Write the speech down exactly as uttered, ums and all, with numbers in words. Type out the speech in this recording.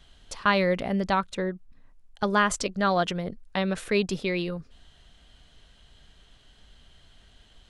tired, and the doctor, a last acknowledgement. I am afraid to hear you.